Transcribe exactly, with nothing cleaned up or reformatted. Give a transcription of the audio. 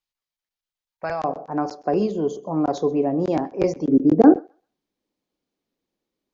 Però en els països on la sobirania és dividida...